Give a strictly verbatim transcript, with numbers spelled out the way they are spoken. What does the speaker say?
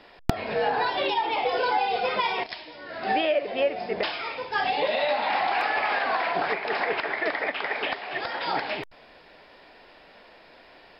Верь, верь в себя.